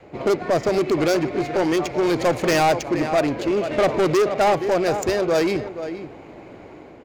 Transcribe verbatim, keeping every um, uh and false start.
Preocupação muito grande, principalmente com o lençol freático de Parintins, para poder estar fornecendo aí